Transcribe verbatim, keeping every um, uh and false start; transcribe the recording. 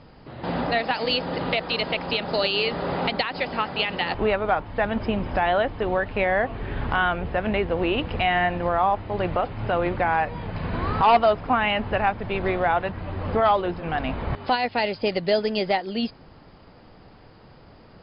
There's at least fifty to sixty employees, and that's just hacienda. We have about seventeen stylists who work here um, seven days a week, and we're all fully booked, so we've got all those clients that have to be rerouted. We're all losing money. Firefighters say the building is at least